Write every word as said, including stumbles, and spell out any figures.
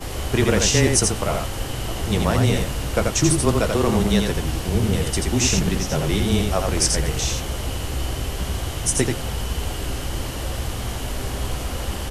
превращается в прах. Внимание, как чувство, которому нет объяснения в текущем представлении о происходящем.